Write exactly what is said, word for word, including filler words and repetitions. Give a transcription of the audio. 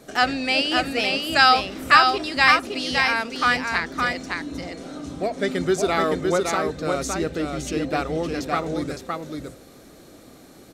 Amazing. Amazing. So, how can you guys can be, you guys um, be contact, um, contacted? Well, they can visit well, our they can visit website, our website, uh, C F A B J dot org. That's probably that's probably the